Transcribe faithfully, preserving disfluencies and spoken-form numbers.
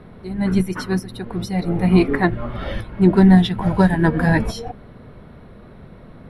Njye nagize ikibazo cyo kubyara indahekana, nibwo naje kurwara na bwaki.